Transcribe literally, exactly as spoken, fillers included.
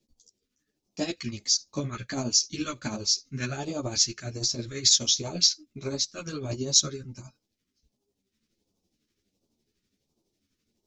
Tècnics comarcals i locals de l'Àrea Bàsica de Serveis Socials Resta del Vallès Oriental.